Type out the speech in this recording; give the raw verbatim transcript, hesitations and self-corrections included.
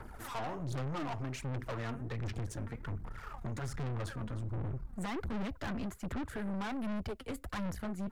Frauen, sondern auch Menschen mit Varianten der Geschlechtsentwicklung. Und das ist genau, was wir untersuchen wollen. Sein Projekt am Institut für Humangenetik ist eins von sieben